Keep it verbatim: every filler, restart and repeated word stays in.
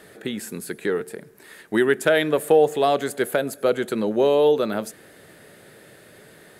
peace and security. We retain the fourth largest defense budget in the world and have